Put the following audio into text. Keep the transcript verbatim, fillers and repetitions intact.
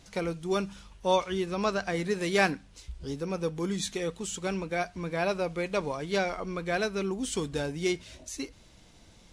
kala duwan oo ciidamada ay ridayaan ciidamada booliiska ee ku sugan magaalada Baydhabo ayaa magaalada lagu soo daadiyay si